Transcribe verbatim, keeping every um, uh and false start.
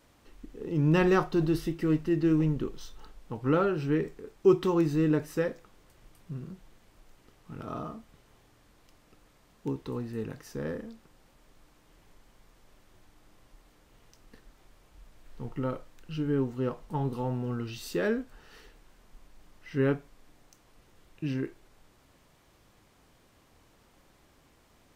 une alerte de sécurité de Windows. Donc là, je vais autoriser l'accès. Voilà. Autoriser l'accès. Donc là, je vais ouvrir en grand mon logiciel. Je vais... Je...